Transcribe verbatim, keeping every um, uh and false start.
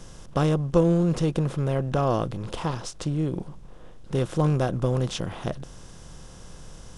by a bone taken from their dog and cast to you. They have flung that bone at your head.